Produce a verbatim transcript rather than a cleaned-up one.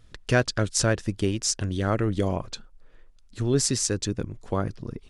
cat outside the gates and the outer yard. Ulysses said to them quietly,